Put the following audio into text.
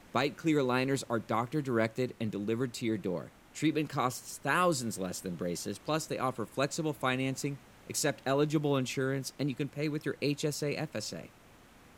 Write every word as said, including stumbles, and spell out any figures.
Bite Clear aligners are doctor-directed and delivered to your door. Treatment costs thousands less than braces, plus they offer flexible financing, accept eligible insurance, and you can pay with your H S A F S A.